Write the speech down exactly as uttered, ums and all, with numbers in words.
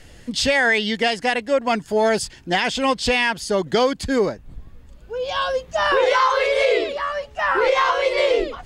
Cherry, you guys got a good one for us. National champs, so go to it. We all we got. We all we need. We all we got. We all we need.